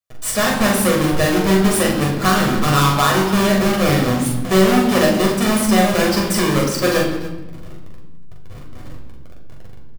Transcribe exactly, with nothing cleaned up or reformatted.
Start by saving thirty-three percent with Prime on our body care and candles. Then get a fifteen step bunch of tulips for the